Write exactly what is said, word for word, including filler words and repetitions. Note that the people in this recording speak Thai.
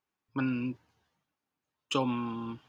มันจม